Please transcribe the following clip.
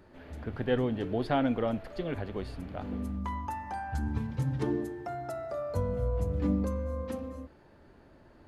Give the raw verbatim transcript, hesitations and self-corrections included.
그 그대로 이제 모사하는 그런 특징을 가지고 있습니다.